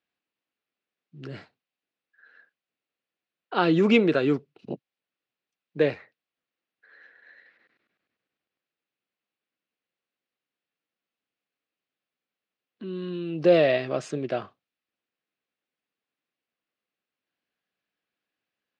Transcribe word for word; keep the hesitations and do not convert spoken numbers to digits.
네. 아 육 입니다, 육. 네. 음 네 맞습니다.